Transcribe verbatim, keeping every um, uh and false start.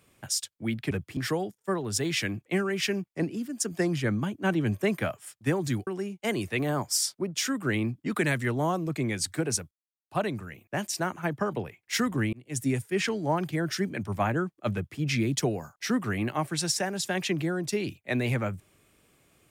Weed control, fertilization, aeration, and even some things you might not even think of. They'll do really anything else. With TruGreen, you can have your lawn looking as good as a putting green. That's not hyperbole. TruGreen is the official lawn care treatment provider of the P G A Tour. TruGreen offers a satisfaction guarantee, and they have a